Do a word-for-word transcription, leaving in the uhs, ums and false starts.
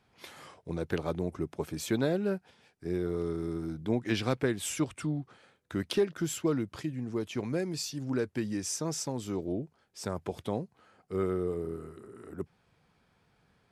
On appellera donc le professionnel. Et, euh, donc, et je rappelle surtout que quel que soit le prix d'une voiture, même si vous la payez cinq cents euros, c'est important, euh, le